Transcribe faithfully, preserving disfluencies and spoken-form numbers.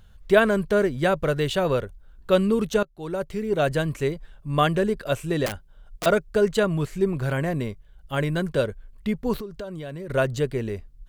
त्यानंतर या प्रदेशावर कन्नूरच्या कोलाथिरी राजांचे मांडलिक असलेल्या अरक्कलच्या मुस्लिम घराण्याने आणि नंतर टिपू सुलतान याने राज्य केले.